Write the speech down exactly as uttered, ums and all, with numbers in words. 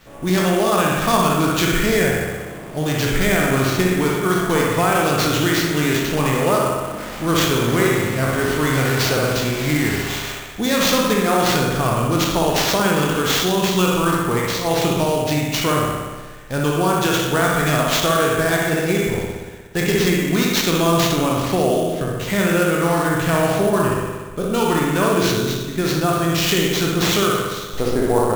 We have a lot in common with Japan, only Japan was hit with earthquake violence as recently as twenty eleven. We're still waiting after three hundred seventeen years. We have something else in common, what's called silent or slow slip earthquakes, also called deep tremor. And the one just wrapping up started back in April. They can take weeks to months to unfold from Canada to Northern California, but nobody notices because nothing shakes at the surface. Just before